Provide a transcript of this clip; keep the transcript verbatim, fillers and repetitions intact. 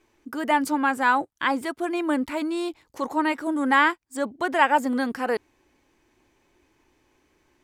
गोदान समाजआव आइजोफोरनि मोनथायनि खुरख'नायखौ नुना जोबोद रागा जोंनो ओंखारो।